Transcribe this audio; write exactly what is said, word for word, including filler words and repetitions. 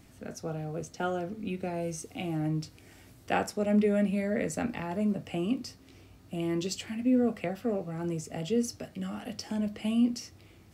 So that's what I always tell you guys, and that's what I'm doing here is I'm adding the paint and just trying to be real careful around these edges, but not a ton of paint.